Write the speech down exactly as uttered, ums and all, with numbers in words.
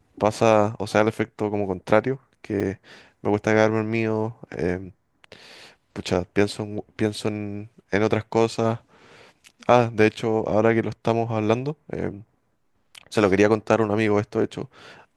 pasa, o sea, el efecto como contrario, que me cuesta quedarme dormido, em, pucha, pienso, en- pienso en, en otras cosas. Ah, de hecho, ahora que lo estamos hablando, em, se lo quería contar a un amigo esto, de hecho.